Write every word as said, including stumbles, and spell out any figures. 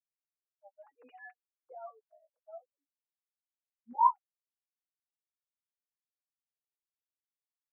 क्या होता है बताओ?